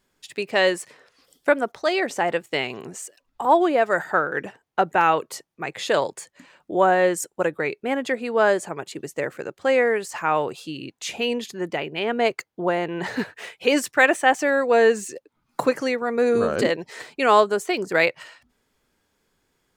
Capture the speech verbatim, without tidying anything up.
because from the player side of things, all we ever heard about Mike Shildt was what a great manager he was, how much he was there for the players, how he changed the dynamic when his predecessor was quickly removed, right. and, you know, all of those things, right?